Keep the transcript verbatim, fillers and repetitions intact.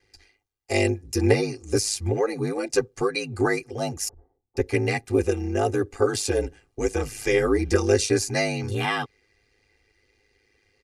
And Danae, this morning we went to pretty great lengths to connect with another person with a very delicious name. Yeah.